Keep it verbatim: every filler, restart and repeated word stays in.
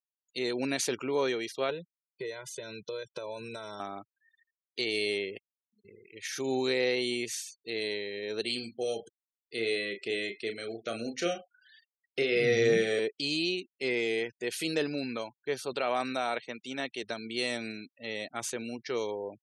Eh, una es el Club Audiovisual, que hacen toda esta onda eh, eh, shoegaze, eh, dream pop, eh, que, que me gusta mucho. Eh, uh-huh. Y eh, este Fin del Mundo, que es otra banda argentina que también eh, hace mucho